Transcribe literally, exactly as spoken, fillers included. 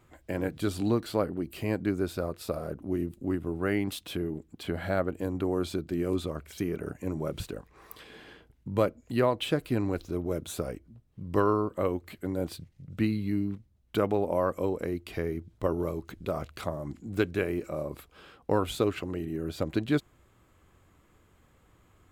and it just looks like we can't do this outside. We've we've arranged to to have it indoors at the Ozark Theater in Webster. But y'all check in with the website, Burr Oak, and that's B U R R O A K, Baroque dot com, the day of, or social media or something. Just